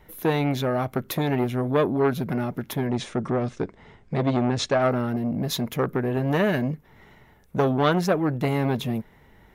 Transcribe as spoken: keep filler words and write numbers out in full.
things are opportunities, or what words have been opportunities for growth that maybe you missed out on and misinterpreted. And then the ones that were damaging,